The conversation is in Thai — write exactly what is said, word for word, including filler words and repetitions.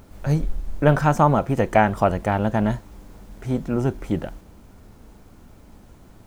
เฮ้ยเรื่องค่าซ่อมอ่ะพี่จัดการขอจัดการแล้วกันนะพี่รู้สึกผิดอ่ะ